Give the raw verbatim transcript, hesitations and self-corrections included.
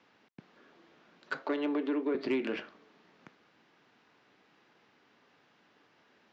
Какой-нибудь другой триллер.